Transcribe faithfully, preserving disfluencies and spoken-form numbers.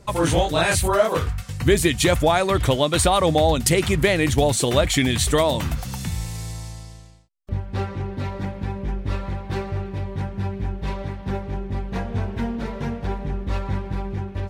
Offers won't last forever. Visit Jeff Weiler Columbus Auto Mall and take advantage while selection is strong.